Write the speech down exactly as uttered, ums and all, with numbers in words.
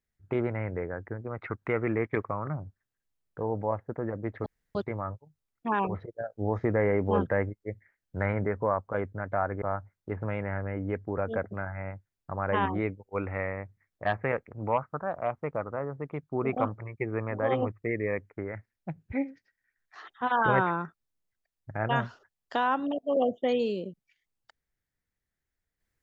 छुट्टी भी नहीं देगा, क्योंकि मैं छुट्टी अभी ले चुका हूँ ना। तो वो बॉस से तो जब भी छुट्टी मांगू, हाँ वो सीधा वो सीधा यही हाँ। बोलता है कि नहीं देखो, आपका इतना टारगेट था, इस महीने हमें ये पूरा हम्म, करना है, हमारा हाँ। ये गोल है। ऐसे बॉस पता है ऐसे करता है जैसे कि पूरी वो कंपनी की जिम्मेदारी वो मुझ पे ही दे रखी है। तुम्हें, हाँ। है का, ना। काम में तो वैसे ही